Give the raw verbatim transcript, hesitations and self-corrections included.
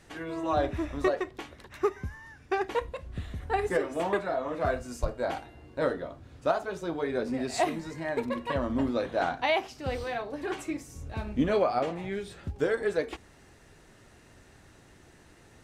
You're just like, I was like. Okay, so one more try, one more try. It's just like that. There we go. So that's basically what he does. He just swings his hand and the camera moves like that. I actually went a little too. Um, you know what I want to use? There is a.